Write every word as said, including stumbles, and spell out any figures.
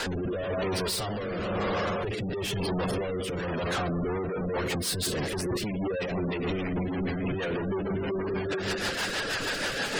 Uh, over the summer, the conditions and the flows are going to become more and more consistent because the T D A, when they do, you know, they move